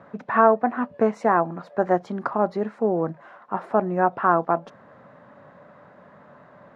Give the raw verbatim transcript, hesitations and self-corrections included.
Bydd pawb yn hapus iawn os byddet ti'n codi'r ffôn a ffonio pawb adre.